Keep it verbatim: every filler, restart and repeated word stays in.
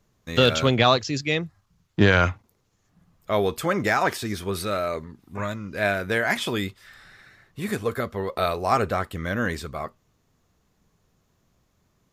The, the uh, Twin Galaxies game? Yeah. Oh, well, Twin Galaxies was uh, run... Uh, they're actually... You could look up a, a lot of documentaries about